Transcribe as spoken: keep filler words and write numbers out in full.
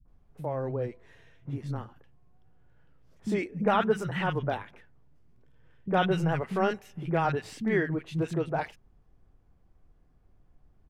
far away. He's not. See, God doesn't have a back. God doesn't have a front. God is spirit, which this goes back to